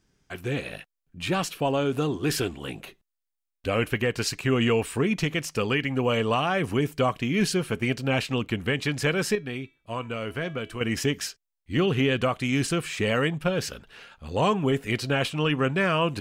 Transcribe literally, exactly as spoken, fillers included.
There, just follow the Listen link. Don't forget to secure your free tickets to Leading the Way Live with Doctor Yusuf at the International Convention Centre, Sydney, on November twenty-sixth. You'll hear Doctor Yusuf share in person, along with internationally renowned